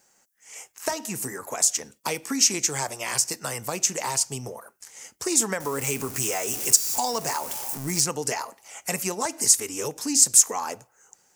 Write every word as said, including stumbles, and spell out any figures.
Thank you for your question. I appreciate your having asked it, and I invite you to ask me more. Please remember at Haber P A, it's all about reasonable doubt. And if you like this video, please subscribe.